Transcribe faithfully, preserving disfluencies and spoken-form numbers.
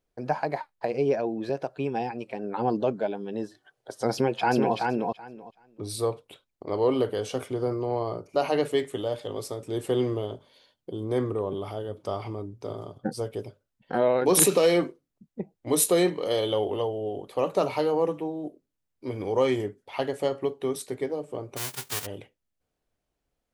ده حاجة حقيقية أو ذات قيمة يعني، كان عمل ضجة لما نزل، بس أنا ما سمعتش عنه أصلا. بالظبط. انا بقول لك يا شكل ده ان هو تلاقي حاجه فيك في الاخر، مثلا تلاقي فيلم آه، النمر ولا حاجه بتاع احمد آه، زكي ده. اه بص طيب. بص طيب آه، لو لو اتفرجت على حاجه برضو من قريب، حاجه فيها بلوت تويست كده، فانت ممكن تقولها لي.